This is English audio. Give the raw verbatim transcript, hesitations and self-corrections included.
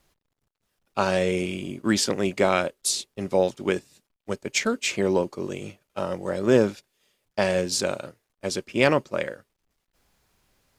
I recently got involved with, with the church here locally, uh, where I live, as uh, as a piano player.